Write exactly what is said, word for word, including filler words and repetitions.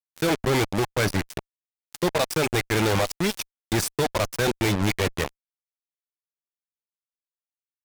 Все, кроме двух позиций. Стопроцентный коренной москвич и стопроцентный негодяй.